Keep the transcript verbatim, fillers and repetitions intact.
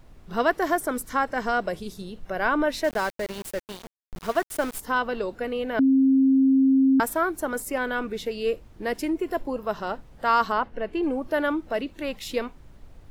भवतः संस्थातः बहिः परामर्शदातरि सति भवत्संस्थावलोकनेन तासां समस्यानां विषये न चिन्तितपूर्वः ताः प्रति नूतनं परिप्रेक्ष्यं